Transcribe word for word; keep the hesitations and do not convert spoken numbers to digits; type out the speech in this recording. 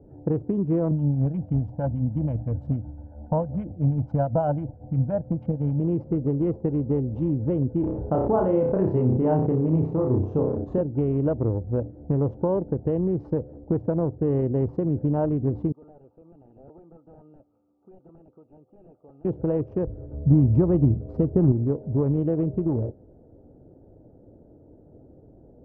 respinge ogni richiesta di dimettersi. Oggi inizia a Bali il vertice dei ministri degli esteri del G venti, al quale è presente anche il ministro russo Sergei Lavrov. Nello sport tennis, questa notte le semifinali del singolare femminile a Wimbledon. Qui è Domenico Gentile con News Flash di giovedì sette luglio duemilaventidue.